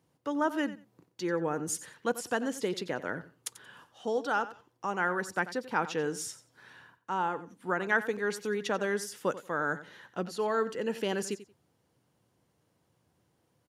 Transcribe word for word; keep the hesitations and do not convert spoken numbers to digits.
Beloved dear ones, let's spend this day together. Holed up on our respective couches, uh, running our fingers through each other's foot fur, absorbed in a fantasy